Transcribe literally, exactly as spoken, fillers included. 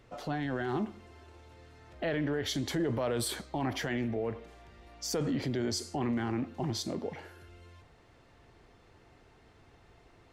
playing around, adding direction to your butters on a training board so that you can do this on a mountain on a snowboard.